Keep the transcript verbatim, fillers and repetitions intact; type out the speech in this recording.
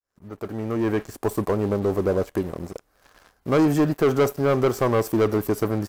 determinuje, w jaki sposób oni będą wydawać pieniądze. No i wzięli też Justina Andersona z Philadelphia